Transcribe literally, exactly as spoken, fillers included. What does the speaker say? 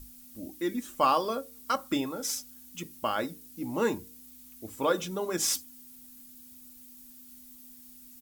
Ele fala apenas de pai e mãe. O Freud não explica